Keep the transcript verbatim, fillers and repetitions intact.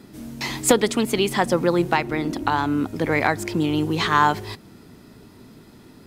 So the Twin Cities has a really vibrant um, literary arts community. We have